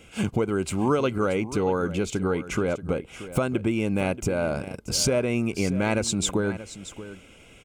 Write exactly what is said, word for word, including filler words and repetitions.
whether it's really great or just a great trip. But fun to be in that uh, setting in Madison Square